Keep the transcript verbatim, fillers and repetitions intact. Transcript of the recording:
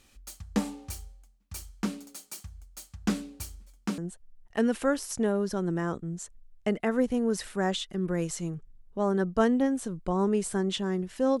And the first snows on the mountains, and everything was fresh and bracing, while an abundance of balmy sunshine filled